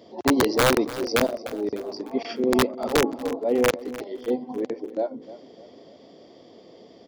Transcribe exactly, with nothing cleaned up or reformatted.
batigeze babigeza ku buyobozi bw'ishuri ahubwo bari bategereje kubivuga